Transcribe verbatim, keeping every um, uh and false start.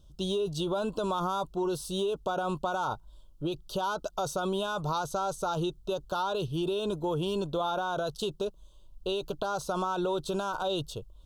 भारतीय जीवंत महापुरुषीय परंपरा विख्यात असमिया भाषा साहित्यकार हीरेन गोहीन द्वारा रचित एकटा समालोचना अछि।